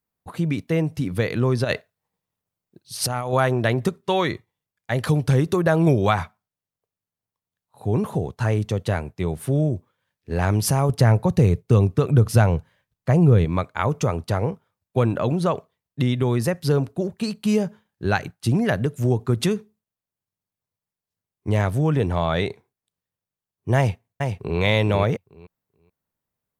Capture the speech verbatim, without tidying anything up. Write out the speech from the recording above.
khi bị tên thị vệ lôi dậy. Sao anh đánh thức tôi? Anh không thấy tôi đang ngủ à? Khốn khổ thay cho chàng tiểu phu. Làm sao chàng có thể tưởng tượng được rằng cái người mặc áo choàng trắng, quần ống rộng, đi đôi dép rơm cũ kỹ kia lại chính là đức vua cơ chứ? Nhà vua liền hỏi. Này, này, nghe nói...